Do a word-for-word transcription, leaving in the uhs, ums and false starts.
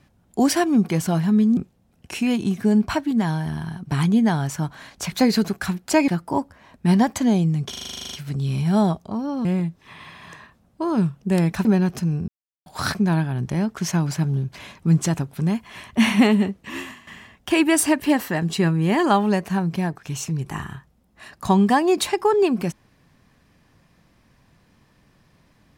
오삼님께서 현미님 귀에 익은 팝이 나, 많이 나와서 갑자기 저도 갑자기 꼭 맨하튼에 있는 기분이에요. 어, 네. 어, 네. 갑자기 맨하튼 확 날아가는데요. 구사오삼님 문자 덕분에. 케이비에스 해피 에프엠 주현미의 러브레터 함께하고 계십니다. 건강이 최고님께서